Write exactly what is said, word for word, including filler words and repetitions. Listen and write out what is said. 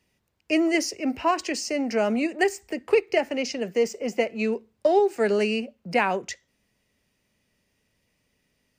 In this imposter syndrome, you let's the quick definition of this is that you overly doubt